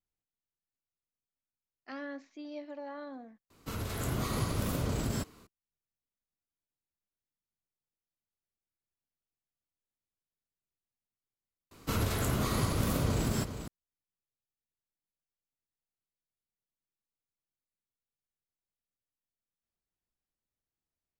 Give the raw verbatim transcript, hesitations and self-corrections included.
Ah, sí, es verdad.